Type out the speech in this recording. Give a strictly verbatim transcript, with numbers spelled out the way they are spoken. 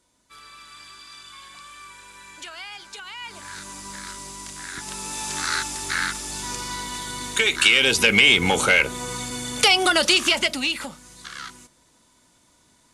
Joel, Joel. ¿Qué quieres de mí, mujer? Tengo noticias de tu hijo.